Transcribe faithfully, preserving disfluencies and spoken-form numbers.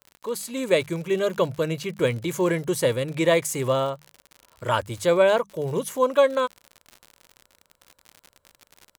कसली vacuum cleaner कंपनीची twenty four into seven गिरायक सेवा? रातीच्या वेळार कोणूच फोन काडना.